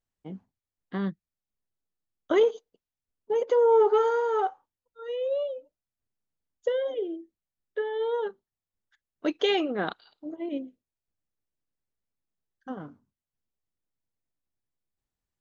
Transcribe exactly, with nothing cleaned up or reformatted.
อ่ะเอ้ยไม่ถูกอ่ะเฮ้ยใช่เออไม่เก่งอ่ะไม่ค่ะ